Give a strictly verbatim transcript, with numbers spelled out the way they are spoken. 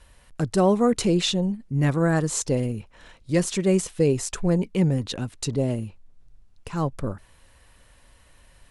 A dull rotation, never at a stay. Yesterday's face, twin image of today. Cowper.